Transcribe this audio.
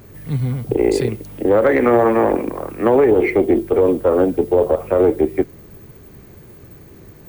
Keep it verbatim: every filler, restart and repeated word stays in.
Uh-huh. eh, sí. La verdad que no, no, no veo yo que prontamente pueda pasar de que